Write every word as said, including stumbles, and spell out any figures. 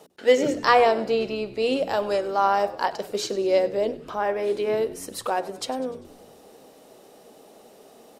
This is I Am D D B and we're live at Officially Urban Pi Radio. Subscribe to the channel.